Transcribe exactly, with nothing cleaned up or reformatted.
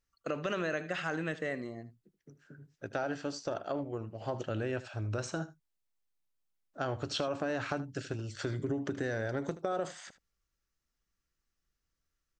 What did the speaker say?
ربنا ما يرجعها علينا تاني يعني. انت عارف يا اسطى، اول محاضره ليا في هندسه انا ما كنتش اعرف اي حد في ال- في الجروب بتاعي. يعني انا كنت اعرف